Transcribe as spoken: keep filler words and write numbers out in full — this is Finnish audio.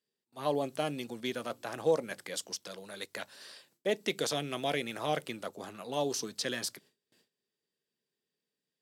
mä haluan tämän niin kuin viitata tähän Hornet-keskusteluun, eli pettikö Sanna Marinin harkinta, kun hän lausui Zelenskille